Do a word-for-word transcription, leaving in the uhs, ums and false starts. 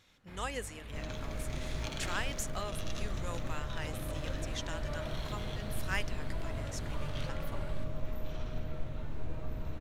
neue Serie heraus. Tribes of Europa heißt sie und sie startet am kommenden Freitag bei der Streaming-Plattform.